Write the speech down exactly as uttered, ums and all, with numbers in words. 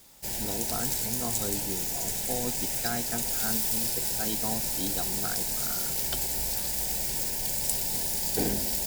老闆請我去元朗科業街間餐廳食西多士飲奶茶